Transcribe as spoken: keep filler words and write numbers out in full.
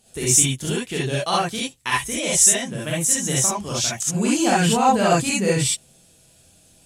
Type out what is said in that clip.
Ces trucs de hockey à T S N le vingt-six décembre prochain. Oui, un joueur de hockey de...